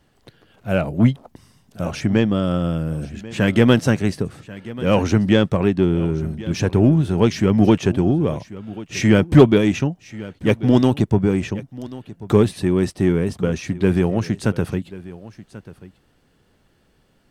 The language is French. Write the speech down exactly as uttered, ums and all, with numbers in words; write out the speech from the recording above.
Alors oui. Alors je suis même un, je suis un gamin de Saint-Christophe. Alors j'aime bien parler de, de Châteauroux. C'est vrai que je suis amoureux de Châteauroux. Alors, je suis un pur berrichon. Il n'y a que mon nom qui n'est pas berrichon. Coste, c'est O S T E S. Bah, je suis de l'Aveyron, je suis de Saint-Afrique.